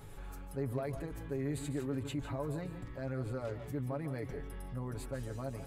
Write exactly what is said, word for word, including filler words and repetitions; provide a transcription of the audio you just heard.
They've liked it. They used to get really cheap housing, and it was a good money maker. Nowhere to spend your money.